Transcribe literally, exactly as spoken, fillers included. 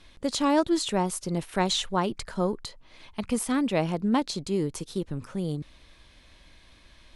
The child was dressed in a fresh white coat, and Cassandra had much ado to keep him clean.